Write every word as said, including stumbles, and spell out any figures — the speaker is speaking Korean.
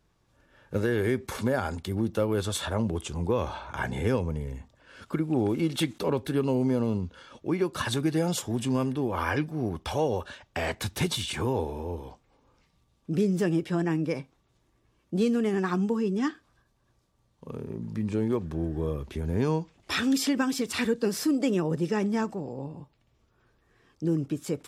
근데 여기 품에 안 끼고 있다고 해서 사랑 못 주는 거 아니에요, 어머니. 그리고 일찍 떨어뜨려 놓으면은 오히려 가족에 대한 소중함도 알고 더 애틋해지죠. 민정이 변한 게 네 눈에는 안 보이냐? 어, 민정이가 뭐가 변해요? 방실방실 차렸던 순댕이 어디 갔냐고. 눈빛에